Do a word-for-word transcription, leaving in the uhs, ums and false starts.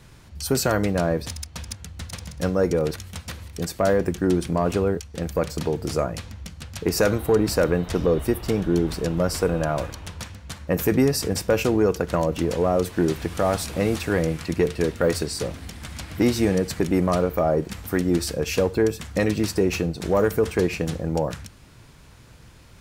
Swiss Army knives and Legos inspired the Groove's modular and flexible design. A seven forty-seven could load fifteen grooves in less than an hour. Amphibious and special wheel technology allows Groove to cross any terrain to get to a crisis zone. These units could be modified for use as shelters, energy stations, water filtration, and more.